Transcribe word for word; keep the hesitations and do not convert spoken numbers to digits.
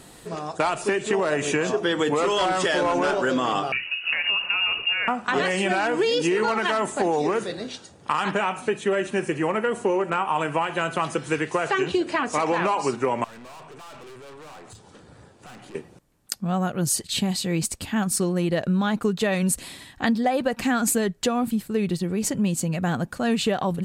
That situation should be withdrawn, Chairman, that remark. Yeah, you know, you want to go forward. I'm at the situation is if you want to go forward now, I'll invite you to answer specific questions. Thank you, Councillor. I will not withdraw my remark because I believe they're right. Thank you. Well, that was Cheshire East Council leader Michael Jones and Labour councillor Dorothy Flood at a recent meeting about the closure of